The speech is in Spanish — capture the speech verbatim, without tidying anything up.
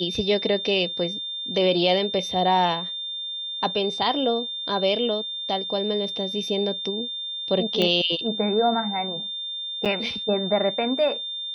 Y sí, yo creo que pues debería de empezar a, a pensarlo, a verlo, tal cual me lo estás diciendo tú, Y te, porque y te digo más, Dani, que, que de repente